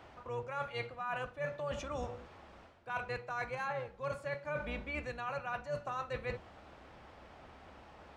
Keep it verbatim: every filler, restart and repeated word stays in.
Programme एक बार फिर तो शुरू कर दिता गया है। गुरसिख बीबी दे नाल राजस्थान दे विच